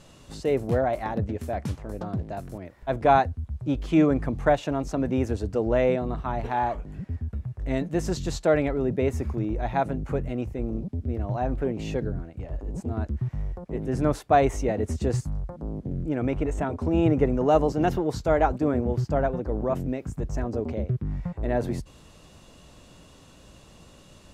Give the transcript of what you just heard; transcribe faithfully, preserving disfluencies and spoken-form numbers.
save where I added the effect and turn it on at that point. I've got E Q and compression on some of these. There's a delay on the hi-hat. And this is just starting out really basically. I haven't put anything, you know, I haven't put any sugar on it yet. It's not, it, there's no spice yet. It's just, you know, making it sound clean and getting the levels. And that's what we'll start out doing. We'll start out with like a rough mix that sounds okay. And as we